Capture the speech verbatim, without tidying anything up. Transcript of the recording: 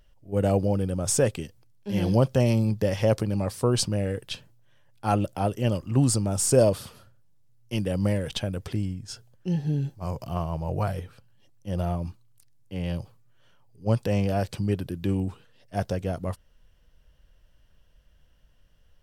what I wanted in my second. Mm-hmm. And one thing that happened in my first marriage, I I ended up losing myself in that marriage trying to please mm-hmm. my uh, my wife. And um and one thing I committed to do after I got my